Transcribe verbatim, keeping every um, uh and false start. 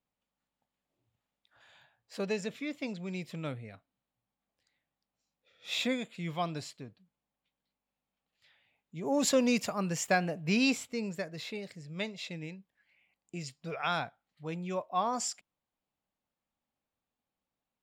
So there's a few things we need to know here. Shirk, you've understood. You also need to understand that these things that the Shaykh is mentioning is dua. When you're asked